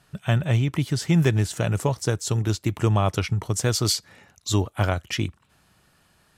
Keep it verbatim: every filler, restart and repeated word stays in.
ein erhebliches Hindernis für eine Fortsetzung des diplomatischen Prozesses, so Arakci.